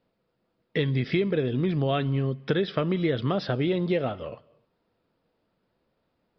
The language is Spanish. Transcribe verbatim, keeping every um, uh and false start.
En diciembre del mismo año, tres familias más habían llegado.